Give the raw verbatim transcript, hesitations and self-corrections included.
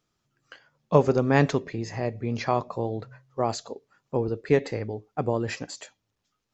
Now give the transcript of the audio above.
Over the mantelpiece had been charcoaled "Rascal", over the pier table "Abolitionist".